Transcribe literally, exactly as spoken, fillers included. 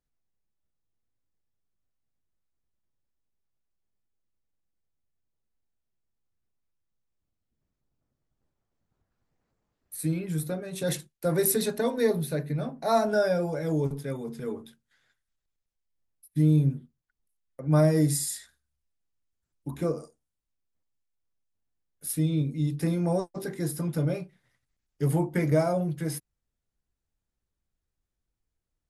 Sim, justamente. Acho que talvez seja até o mesmo, será que não? Ah, não, é, o- é outro, é outro, é outro. Sim, mas o que eu. Sim, e tem uma outra questão também. Eu vou pegar um.